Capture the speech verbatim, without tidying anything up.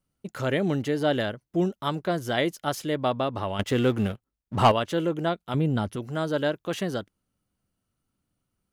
खरें म्हणचें जाल्यार, पूण आमकां जायच आसलें बाबा भावाचें लग्न, भावाच्या लग्नाक आमी नाचूंक ना जाल्यार कशें जात